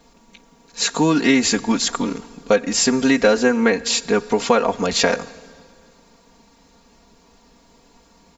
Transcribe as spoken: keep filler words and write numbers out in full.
School A is a good school, but it simply doesn't match the profile of my child.